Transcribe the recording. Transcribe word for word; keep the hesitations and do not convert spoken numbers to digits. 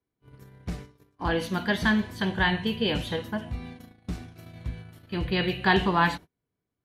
और इस मकर संक्रांति के अवसर पर, क्योंकि अभी कल्पवास